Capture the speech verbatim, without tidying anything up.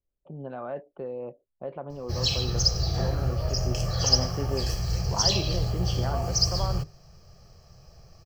من الأوقات آه، هيطلع مني أوردرات بايظة، العملاء هيشتكوا، وهنعتذر، وعادي الدنيا بتمشي يعني. بس طبعا